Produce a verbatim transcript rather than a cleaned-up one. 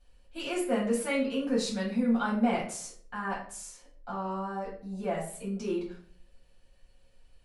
He is then the same Englishman whom I met at... Ah, uh, yes, indeed.